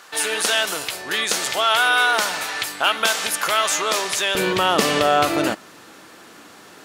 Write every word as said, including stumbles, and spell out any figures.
And the reasons why I'm at this crossroads in my life. And I